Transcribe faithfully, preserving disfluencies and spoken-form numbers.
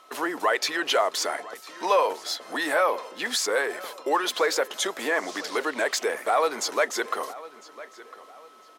Right to your job site. Lowe's, we help, you save. Orders placed after two p.m. will be delivered next day. Valid in select zip code.